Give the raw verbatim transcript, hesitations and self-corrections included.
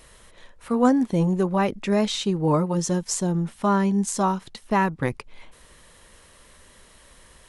For one thing, the white dress she wore was of some fine, soft fabric,